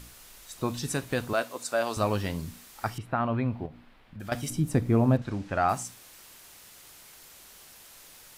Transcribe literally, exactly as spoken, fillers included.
sto třicet pět let od svého založení a chystá novinku. dva tisíce kilometrů tras,